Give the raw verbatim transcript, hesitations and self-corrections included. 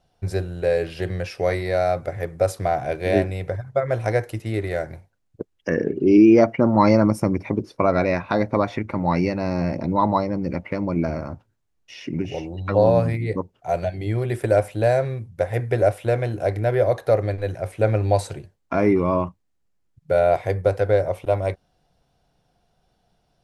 انزل الجيم شوية، بحب اسمع إيه اغاني، بحب اعمل حاجات كتير يعني. إيه أفلام معينة مثلا بتحب تتفرج عليها؟ حاجة تبع شركة معينة، أنواع معينة من الأفلام، ولا مش مش حاجة والله بالظبط؟ انا ميولي في الافلام، بحب الافلام الاجنبي اكتر من الافلام المصري. أيوه. بحب اتابع افلام